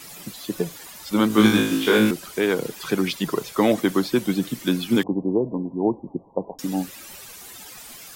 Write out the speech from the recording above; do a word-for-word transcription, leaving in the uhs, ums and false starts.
une société. Ça doit même poser des challenges très, euh, très logistiques, ouais. C'est comment on fait bosser deux équipes les unes à côté des autres dans des bureaux qui n'étaient pas forcément